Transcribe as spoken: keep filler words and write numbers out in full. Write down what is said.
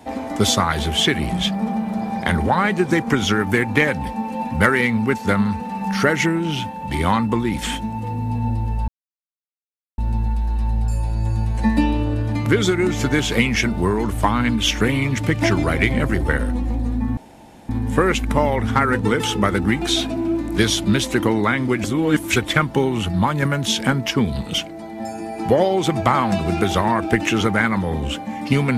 the size of cities? And why did they preserve their dead, burying with them treasures beyond belief? Visitors to this ancient world find strange picture writing everywhere. First called hieroglyphs by the Greeks, this mystical language lives the temples, monuments, and tombs. Walls abound with bizarre pictures of animals, human